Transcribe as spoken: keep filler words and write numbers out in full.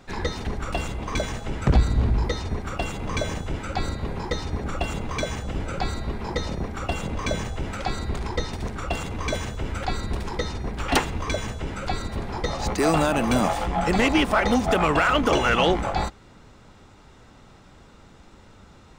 Still not enough. And maybe if I moved them around a little...